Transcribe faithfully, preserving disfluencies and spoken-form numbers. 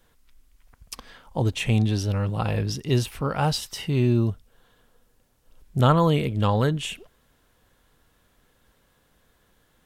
all the changes in our lives, is for us to not only acknowledge